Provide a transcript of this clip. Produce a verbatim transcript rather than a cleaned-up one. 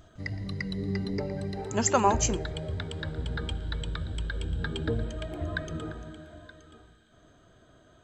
Ну что, молчим?